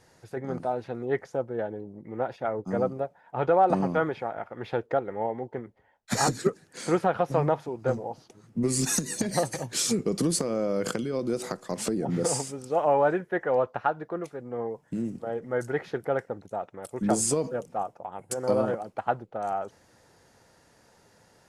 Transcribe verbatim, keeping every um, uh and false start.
segment إمم. علشان يكسب يعني مناقشة أو إمم. الكلام ده، أهو ده بقى اللي حرفيًا آه. مش ه مش هيتكلم، هو ممكن هتر تروس هيخسّر نفسه قدامه أصلًا. بالض تروس هيخلّيه يقعد يضحك حرفيًا بس. بالض هو دي الفكرة، هو التحدي كلّه في إنه إمم. ما ي ما يبريكش الcharacter بتاعته، ما يخرجش عن الشخصية بالضبط. بتاعته، حرفيًا هو ده آه. هيبقى التحدي بتاع